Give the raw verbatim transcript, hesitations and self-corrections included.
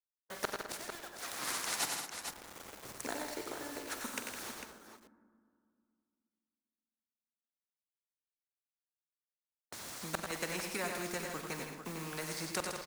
Mana sih mana sih? Me tenéis que ir a Twitter porque necesito